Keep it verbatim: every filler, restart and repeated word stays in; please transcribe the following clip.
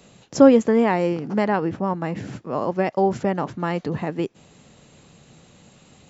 so yesterday I met up with one of my f~ a very old friend of mine to have it